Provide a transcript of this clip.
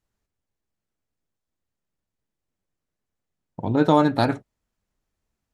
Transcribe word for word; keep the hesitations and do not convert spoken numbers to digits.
والله طبعا انت عارف.